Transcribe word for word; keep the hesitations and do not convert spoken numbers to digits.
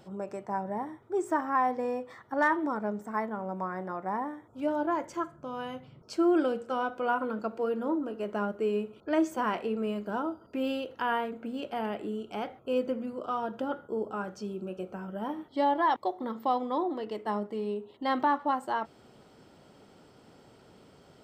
Mấy cái thảo ra mi sai đi alang mà làm sai nó là mày nó ra do ra chắc tôi chú lôi tôi plug nó cái bôi nó mấy cái thảo thì lấy xài email đó b i b r e s a w r dot org mấy cái thảo ra do ra cúc nó phone nó mấy cái thảo thì làm ba whatsapp